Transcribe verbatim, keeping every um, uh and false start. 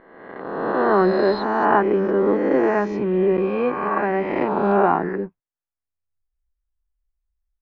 Inoltre sono state introdotte diverse migliorie e corretti alcuni bug.